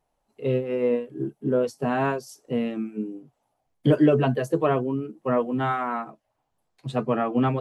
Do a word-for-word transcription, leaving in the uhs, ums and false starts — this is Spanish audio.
eh, lo estás, eh, lo, lo planteaste por algún, por alguna, o sea, por alguna